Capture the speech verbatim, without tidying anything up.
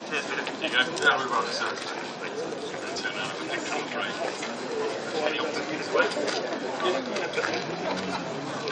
You go. Yeah, we run this out. Turn out of a big country.